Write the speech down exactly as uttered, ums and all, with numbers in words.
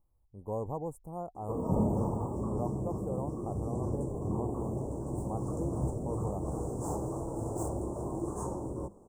গৰ্ভাৱস্থাৰ আৰম্ভণিতে ৰক্তক্ষৰণ সাধাৰণতে মুখৰ পুৰণি মাতৃৰ মুখৰ পৰা হয়।